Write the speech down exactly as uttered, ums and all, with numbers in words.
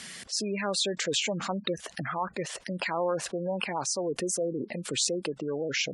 See how Sir Tristram hunteth and hawketh and cowereth within the castle with his lady, and forsaketh your worship.